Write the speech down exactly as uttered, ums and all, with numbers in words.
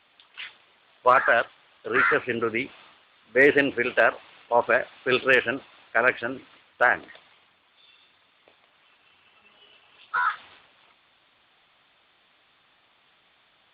Water reaches into the basin filter of a filtration collection tank.